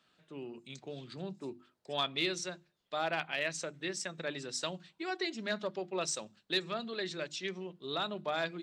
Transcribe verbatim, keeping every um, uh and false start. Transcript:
em conjunto com a mesa para essa descentralização e o atendimento à população, levando o legislativo lá no bairro